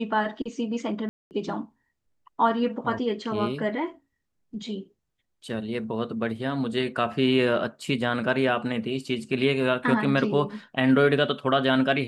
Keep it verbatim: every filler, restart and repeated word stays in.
बार किसी भी सेंटर में लेके जाऊं, और ये बहुत ही अच्छा ओके। वर्क कर रहा है। जी। चलिए बहुत बढ़िया, मुझे काफ़ी अच्छी जानकारी आपने दी इस चीज़ के लिए, क्योंकि क्योंकि हाँ मेरे जी। को एंड्रॉयड का तो थोड़ा जानकारी